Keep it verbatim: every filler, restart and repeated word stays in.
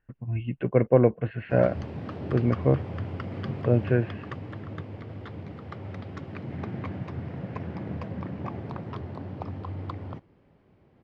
y tu cuerpo lo procesa pues mejor. Entonces,